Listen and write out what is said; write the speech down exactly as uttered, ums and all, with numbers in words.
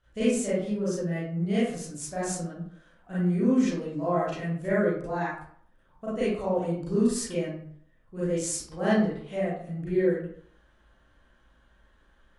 They said he was a magnificent specimen, unusually large and very black, what they call a blue skin, with a splendid head and beard.